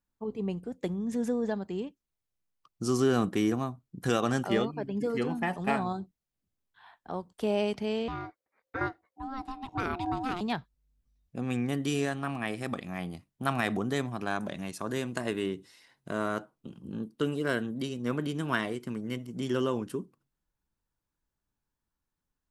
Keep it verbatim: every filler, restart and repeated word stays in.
Thôi thì mình cứ tính dư dư ra một tí. Dư dư một tí đúng không, thừa còn hơn thiếu, Ờ, phải tính dư chứ. thiếu phát Đúng căng. rồi. Ok, thế đưa thế này bảo đi mấy ngày nhỉ? Mình nên đi năm ngày hay bảy ngày nhỉ? Năm ngày bốn đêm hoặc là bảy ngày sáu đêm, tại vì ờ, tôi nghĩ là đi, nếu mà đi nước ngoài ấy, thì mình nên đi, đi lâu lâu một chút.